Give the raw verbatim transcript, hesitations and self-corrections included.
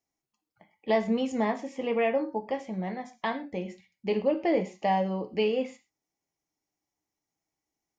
Las mismas se celebraron pocas semanas antes del golpe de estado de